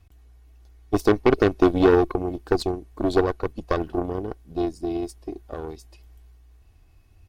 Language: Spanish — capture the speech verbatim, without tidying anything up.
Esta importante vía de comunicación cruza la capital rumana desde este a oeste.